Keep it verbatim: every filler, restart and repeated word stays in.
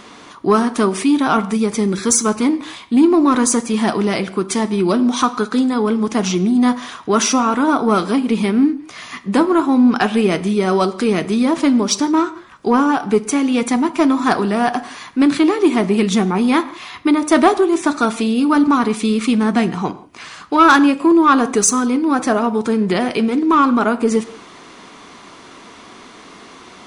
وتوفير أرضية خصبة لممارسة هؤلاء الكتاب والمحققين والمترجمين والشعراء وغيرهم دورهم الريادي والقيادي في المجتمع، وبالتالي يتمكن هؤلاء من خلال هذه الجمعية من التبادل الثقافي والمعرفي فيما بينهم، وأن يكونوا على اتصال وترابط دائم مع المراكز